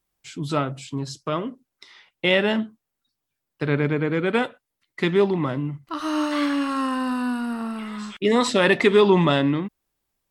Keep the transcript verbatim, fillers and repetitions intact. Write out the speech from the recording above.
usados nesse pão era cabelo humano. Ah. E não só era cabelo humano,